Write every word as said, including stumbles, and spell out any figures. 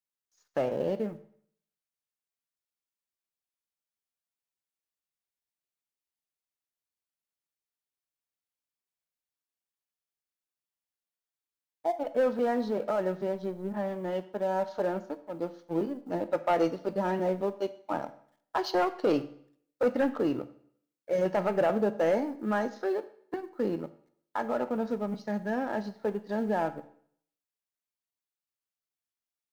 Sério? É, eu viajei, olha, eu viajei de Ryanair para a França quando eu fui, né, para Paris, eu fui de Ryanair e voltei com ela. Achei ok, foi tranquilo. É, eu estava grávida até, mas foi tranquilo. Agora, quando eu fui para Amsterdã, a gente foi de Transavia.